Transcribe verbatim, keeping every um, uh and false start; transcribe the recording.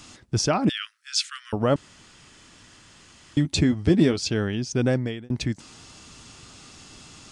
This audio is from a Rev YouTube video series that I made in two thousand.